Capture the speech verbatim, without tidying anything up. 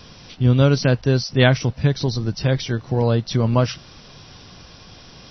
You'll notice that this the actual pixels of the texture correlate to a much